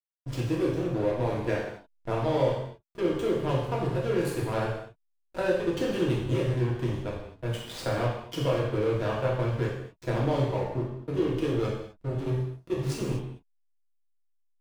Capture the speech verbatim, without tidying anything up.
只是为中国贸易战，然后就就让他们他就是喜欢他的这个政治理念，他就是这一个，他想要制造一个，想要开关税，想要贸易保护，他就是这个用这个政治性。